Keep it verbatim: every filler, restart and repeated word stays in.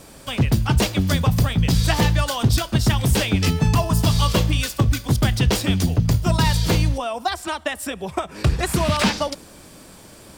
I take it frame by frame it to have y'all on jumping, shouting, saying it. Oh, it's for other P, it's for people scratching temple. The last P, well, that's not that simple. It's sort of like a